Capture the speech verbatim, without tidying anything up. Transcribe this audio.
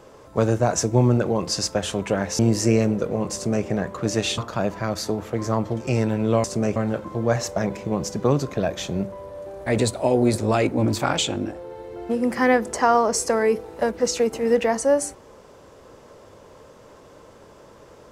Whether that's a woman that wants a special dress, a museum that wants to make an acquisition, archive house, or for example, Ian and Laura to make one at the West Bank who wants to build a collection. I just always liked women's fashion. You can kind of tell a story of history through the dresses.